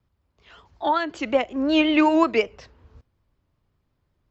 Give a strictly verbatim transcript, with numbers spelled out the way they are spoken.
Он тебя не любит.